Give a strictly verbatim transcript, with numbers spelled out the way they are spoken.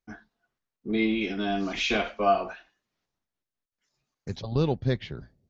me and then my chef Bob. It's a little picture.